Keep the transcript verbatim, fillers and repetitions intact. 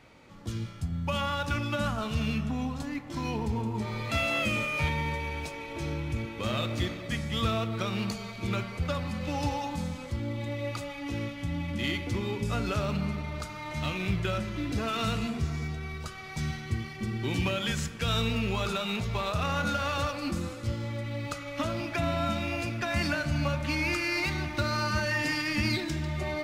Paano na ang buhay ko? Bakit bigla kang nagtampo? Di ko alam ang dahilan. Umalis kang walang paalam. Hanggang kailan maghihintay?